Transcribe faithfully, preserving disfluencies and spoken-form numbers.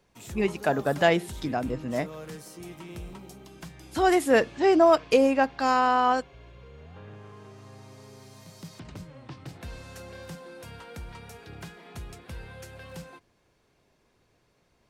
ミュージカルが大好きなんですね。そうです。それの映画化